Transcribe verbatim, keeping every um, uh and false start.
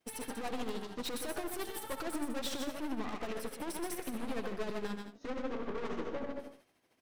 Стихотворение. Начался концерт с показом небольшого фильма о полете в космос Юрия Гагарина.